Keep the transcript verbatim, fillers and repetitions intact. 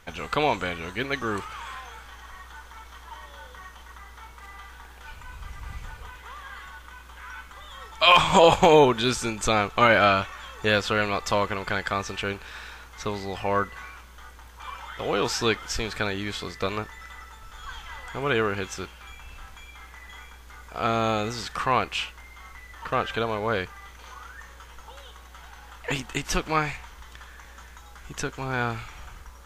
Banjo, come on, Banjo, get in the groove. Oh, just in time. Alright, uh, yeah, sorry I'm not talking, I'm kind of concentrating. So it was a little hard. The oil slick seems kind of useless, doesn't it? Nobody ever hits it. Uh, this is Crunch. Crunch, get out of my way. He, he took my... He took my, uh...